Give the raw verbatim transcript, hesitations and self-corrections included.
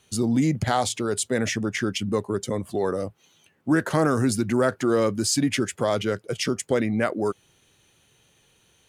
the lead pastor at Spanish River Church in Boca Raton, Florida. Rick Hunter, who's the director of the City Church Project, a church planting network.